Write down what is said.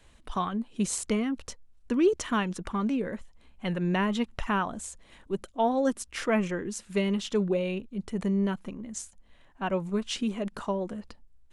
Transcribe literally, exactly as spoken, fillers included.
Upon he stamped three times upon the earth, and the magic palace, with all its treasures, vanished away into the nothingness out of which he had called it.